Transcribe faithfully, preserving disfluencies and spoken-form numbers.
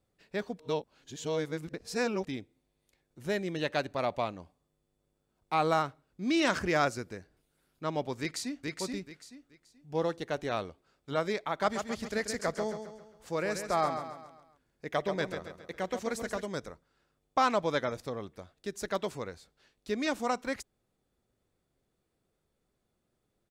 Έχω το συσοευευσέλο ότι δεν είμαι για κάτι παραπάνω. Αλλά μία χρειάζεται να μου αποδείξει δείξει, ότι δείξει, δείξει. μπορώ και κάτι άλλο. Δηλαδή, κάποιος που έχει τρέξει εκατό φορές τα εκατό μέτρα. εκατό φορές τα εκατό μέτρα. Πάνω από δέκα δευτερόλεπτα. Και τις εκατό φορές. Και μία φορά τρέξει